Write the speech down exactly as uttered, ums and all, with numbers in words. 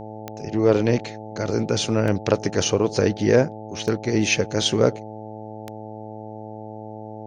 Eta hirugarrenik, gardentasunaren praktika zorrotza egitea, ustelkeria kasuak